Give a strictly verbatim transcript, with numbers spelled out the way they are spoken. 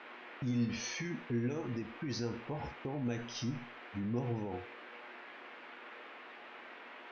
Il fut l'un des plus importants maquis du Morvan.